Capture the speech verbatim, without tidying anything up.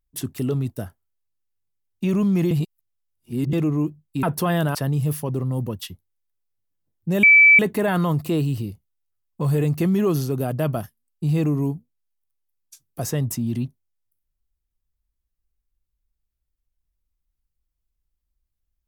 otu kilomita. Iru mmiri ihe ruru atụ anya na-acha n'ihe fọdụrụ n'ụbọchị. N'elekere anọ nke ehihie, ohere nke mmiri ozuzo ga-adaba ihe ruru pasentị iri.